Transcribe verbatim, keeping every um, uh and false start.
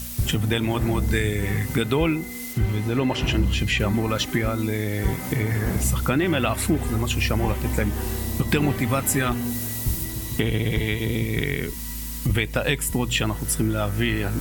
יש הבדל מאוד מאוד גדול, וזה לא משהו שאני חושב שאמור להשפיע על שחקנים, אלא הפוך, זה משהו שאמור לתת להם יותר מוטיבציה, ואת האקסטרות שאנחנו צריכים להביא